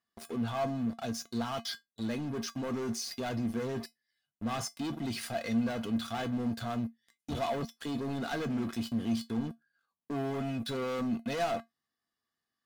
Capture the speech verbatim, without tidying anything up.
und haben als Large Language Models ja die Welt maßgeblich verändert und treiben momentan ihre Ausprägung in alle möglichen Richtungen. Und ähm, naja,